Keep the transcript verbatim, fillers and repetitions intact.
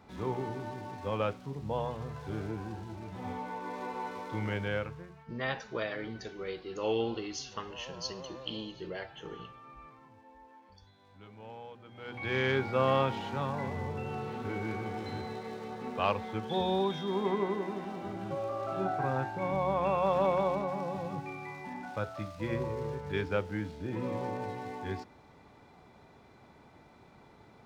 Dans la tourmente, tout m'énerve. NetWare integrated all these functions into eDirectory. Le monde me désenchante par ce beau jour de printemps, fatigué, désabusé.